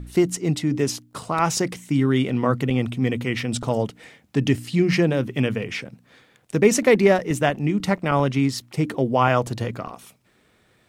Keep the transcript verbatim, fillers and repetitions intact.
fits into this classic theory in marketing and communications called the diffusion of innovation. The basic idea is that new technologies take a while to take off.